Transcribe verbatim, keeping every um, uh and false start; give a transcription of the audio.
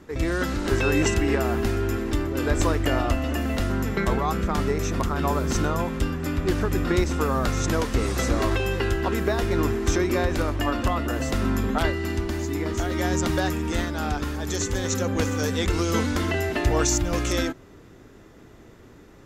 Here, there used to be, uh, that's like a, a rock foundation behind all that snow. It'd be a perfect base for our snow cave, so I'll be back and show you guys uh, our progress. Alright, see you guys. Alright guys, I'm back again. Uh, I just finished up with the igloo or snow cave.